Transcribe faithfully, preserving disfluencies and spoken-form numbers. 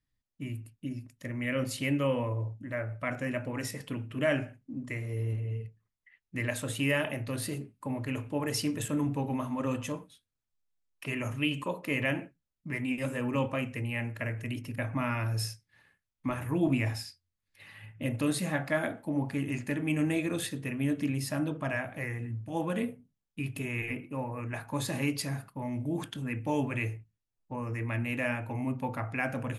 y, y terminaron siendo la parte de la pobreza estructural de, de la sociedad. Entonces, como que los pobres siempre son un poco más morochos que los ricos que eran venidos de Europa y tenían características más, más rubias. Entonces acá como que el término negro se termina utilizando para el pobre y que o las cosas hechas con gusto de pobre o de manera con muy poca plata, por